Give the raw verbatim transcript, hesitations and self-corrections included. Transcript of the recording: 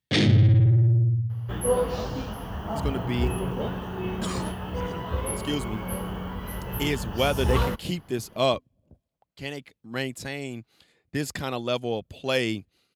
It's going to be, excuse me, is whether they can keep this up. Can they maintain this kind of level of play